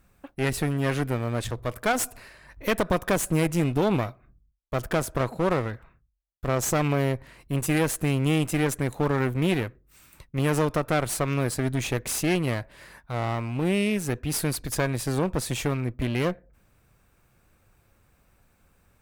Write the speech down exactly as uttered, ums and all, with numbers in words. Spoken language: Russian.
Я сегодня неожиданно начал подкаст. Это подкаст «Не один дома», подкаст про хорроры, про самые интересные и неинтересные хорроры в мире. Меня зовут Татар, со мной соведущая Ксения. Мы записываем специальный сезон, посвященный Пиле.